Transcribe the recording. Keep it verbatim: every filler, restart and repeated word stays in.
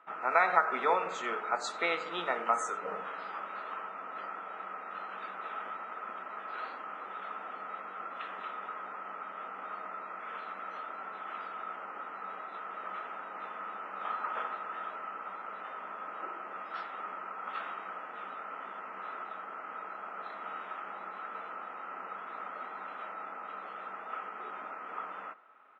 ななひゃくよんじゅうはちページになります。